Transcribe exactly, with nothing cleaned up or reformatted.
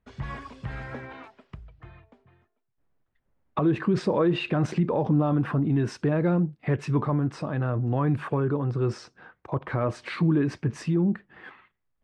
Hallo, ich grüße euch ganz lieb auch im Namen von Ines Berger. Herzlich willkommen zu einer neuen Folge unseres Podcasts Schule ist Beziehung.